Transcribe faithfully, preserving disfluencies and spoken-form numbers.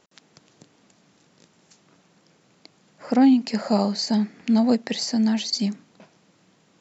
хроники хаоса новый персонаж зи